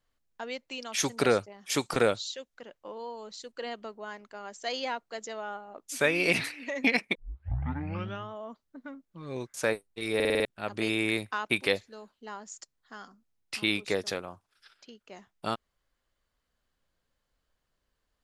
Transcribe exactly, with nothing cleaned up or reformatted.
अब ये तीन ऑप्शन शुक्र बचते हैं। शुक्र शुक्र, ओ शुक्र है भगवान का, सही है आपका जवाब। सही है। ओ, सही है अब अभी। एक आप ठीक है। पूछ लो लास्ट। हाँ आप ठीक पूछ है लो। चलो। ठीक है।